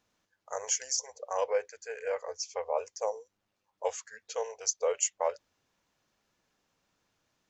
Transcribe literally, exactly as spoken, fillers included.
Anschließend arbeitete er als Verwaltern auf Gütern des deutsch-baltischen